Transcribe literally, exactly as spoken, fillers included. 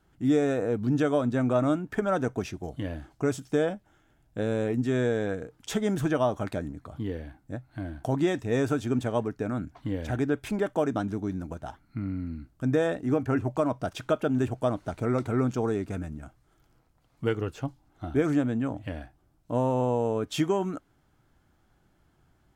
이게 문제가 언젠가는 표면화될 것이고 예. 그랬을 때 에, 이제 책임 소재가 갈 게 아닙니까? 예. 예? 예. 거기에 대해서 지금 제가 볼 때는 예. 자기들 핑계거리 만들고 있는 거다. 음. 근데 이건 별 효과는 없다. 집값 잡는데 효과는 없다. 결론, 결론적으로 얘기하면요. 왜 그렇죠? 아. 왜 그러냐면요. 예. 어, 지금